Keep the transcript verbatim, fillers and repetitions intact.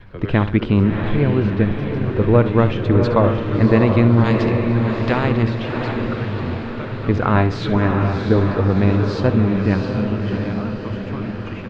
The Count became pale as death. The blood rushed to his heart, and then again rising, dyed his cheeks with crimson. His eyes swam as those of a man suddenly dazzled.